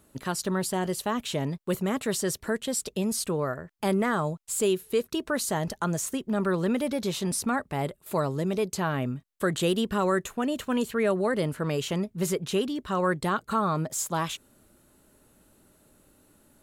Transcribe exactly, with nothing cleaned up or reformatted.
customer satisfaction with mattresses purchased in-store. And now, save fifty percent on the Sleep Number Limited Edition Smart Bed for a limited time. For J D Power twenty twenty-three award information, visit j d power dot com slash